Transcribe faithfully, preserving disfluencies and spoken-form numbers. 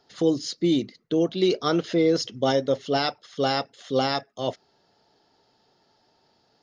full speed, totally unfazed by the flap, flap, flap of